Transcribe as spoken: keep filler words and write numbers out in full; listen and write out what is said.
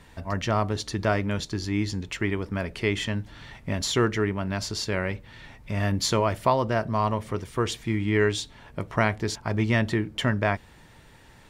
Our job is to diagnose disease and to treat it with medication and surgery when necessary. And so I followed that model for the first few years of practice. I began to turn back.